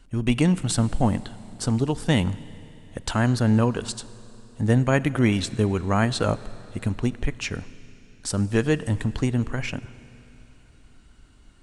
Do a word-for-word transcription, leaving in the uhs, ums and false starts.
You will begin from some point, some little thing, at times unnoticed, and then by degrees there would rise up a complete picture, some vivid and complete impression.